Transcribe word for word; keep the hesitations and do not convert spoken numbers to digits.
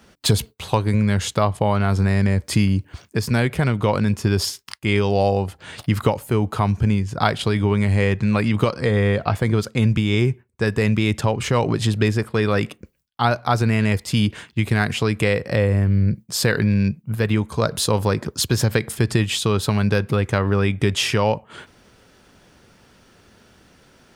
just plugging their stuff on as an N F T. It's now kind of gotten into this scale of you've got full companies actually going ahead, and like you've got uh, I think it was N B A did the N B A Top Shot, which is basically like a, as an N F T you can actually get um certain video clips of like specific footage. So if someone did like a really good shot,